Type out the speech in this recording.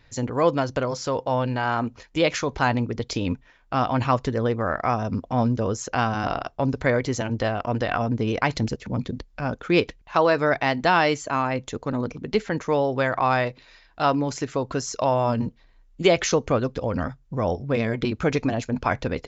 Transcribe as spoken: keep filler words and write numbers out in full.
in the roadmaps, but also on um, the actual planning with the team uh, on how to deliver um, on those uh, on the priorities and the, on the on the items that you want to uh, create. However, at DICE, I took on a little bit different role where I uh, mostly focus on the actual product owner role, where the project management part of it